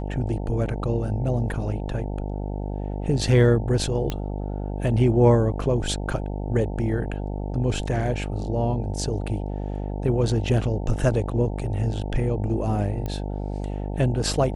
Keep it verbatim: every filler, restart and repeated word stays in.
to the poetical and melancholy type. His hair bristled, and he wore a close-cut red beard. The moustache was long and silky. There was a gentle, pathetic look in his pale blue eyes, and a slight